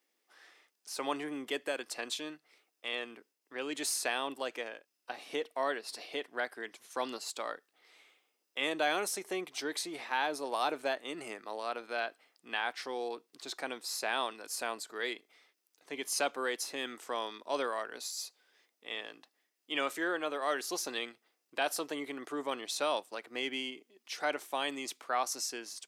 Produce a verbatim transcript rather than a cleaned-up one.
Someone who can get that attention and really just sound like a, a hit artist, a hit record from the start. And I honestly think Drixie has a lot of that in him, a lot of that natural, just kind of sound that sounds great. I think it separates him from other artists. And, you know, if you're another artist listening, that's something you can improve on yourself. Like maybe try to find these processes